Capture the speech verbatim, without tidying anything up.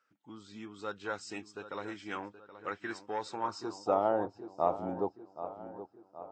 e os adjacentes daquela região, para que eles possam acessar a Avenida